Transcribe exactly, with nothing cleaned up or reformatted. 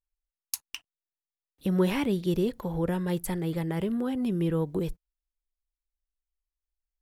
ĩmwe harĩ igĩrĩ kũhũra maita na igana rĩmwe nĩ mĩrongo ĩtatũ.